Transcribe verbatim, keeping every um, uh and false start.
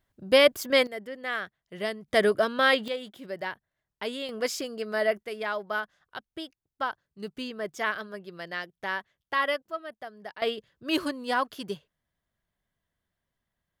Batsman ꯑꯗꯨꯅ run ꯇꯔꯨꯛ ꯑꯃ ꯌꯩꯈꯤꯕꯗ ꯑꯌꯦꯡꯕꯁꯤꯡꯒꯤ ꯃꯔꯛꯇ ꯌꯥꯎꯕ ꯑꯄꯤꯛꯄ ꯅꯨꯄꯤꯃꯆꯥ ꯑꯃꯒꯤ ꯃꯅꯥꯛꯇ ꯇꯥꯔꯛꯄ ꯃꯇꯝꯗ ꯑꯩ ꯃꯤꯍꯨꯟ ꯌꯥꯎꯈꯤꯗꯦ ꯫